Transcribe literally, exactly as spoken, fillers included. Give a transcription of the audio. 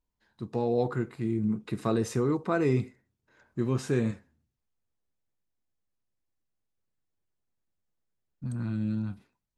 Do Paul Walker que, que faleceu, eu parei. E você? Hum,